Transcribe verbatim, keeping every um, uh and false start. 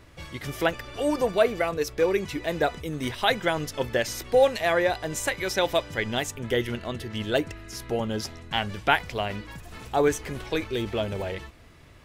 You can flank all the way around this building to end up in the high grounds of their spawn area and set yourself up for a nice engagement onto the late spawners and backline. I was completely blown away.